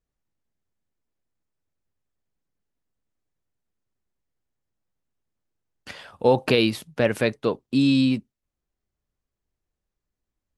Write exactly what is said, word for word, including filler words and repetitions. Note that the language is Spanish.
Ok, s- perfecto. Y